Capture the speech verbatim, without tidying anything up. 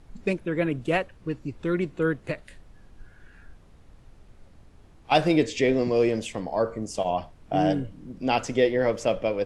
think they're going to get with the thirty-third pick? I think it's Jalen Williams from Arkansas. Uh, mm. Not to get your hopes up, but with